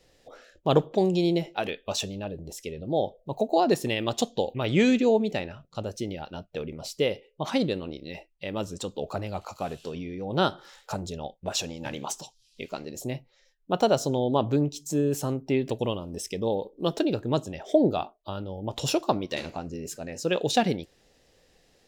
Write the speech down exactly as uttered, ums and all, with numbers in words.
まあ、六本木にね、ある場所になるんですけれども、まあ、ここはですね、まあ、ちょっと、まあ、有料みたいな形にはなっておりまして、まあ、入るのにね、えー、まずちょっとお金がかかるというような感じの場所になりますという感じですね。まあ、ただその、まあ、文吉さんっていうところなんですけど、まあ、とにかくまずね、本が、あの、まあ、図書館みたいな感じですかね。それおしゃれに